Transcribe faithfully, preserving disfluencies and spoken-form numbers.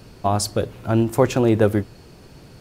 But unfortunately, the